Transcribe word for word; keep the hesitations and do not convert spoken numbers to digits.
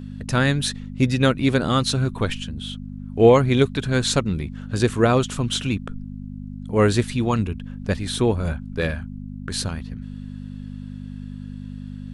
At times he did not even answer her questions, or he looked at her suddenly as if roused from sleep, or as if he wondered that he saw her there beside him.